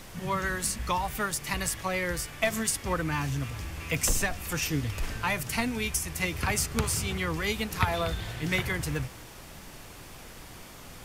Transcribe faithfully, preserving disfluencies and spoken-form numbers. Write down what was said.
Skateboarders, golfers, tennis players, every sport imaginable, except for shooting. I have ten weeks to take high school senior Reagan Tyler and make her into the